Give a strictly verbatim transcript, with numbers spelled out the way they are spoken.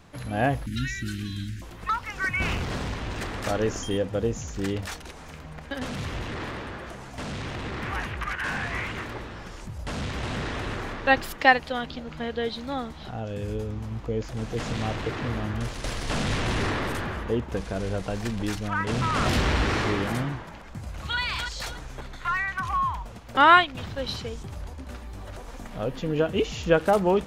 É? Apareci, apareci. Será que os caras estão aqui no corredor de novo? Cara, eu não conheço muito esse mapa aqui não, né? Eita, cara, já tá de bisão ali. Ai, me flechei. Ó, o time já... Ixi, já acabou.